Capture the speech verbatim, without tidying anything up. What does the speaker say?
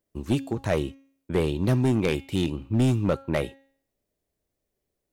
viết của thầy về năm mươi ngày thiền miên mật này.